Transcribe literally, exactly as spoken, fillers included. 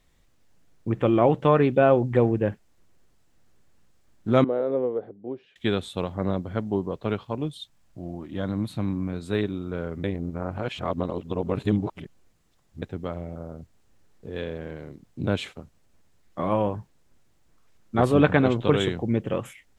ويطلعوه طاري بقى والجو ده. لا، ما انا ما بحبوش كده الصراحه، انا بحبه يبقى طري خالص، ويعني مثلا زي الباين ملهاش عمل او ضربتين بوكلي، بتبقى آه، ناشفه، انا عاوز بس اقول ما لك انا ما تبقاش باكلش طريه. الكمثرى اصلا.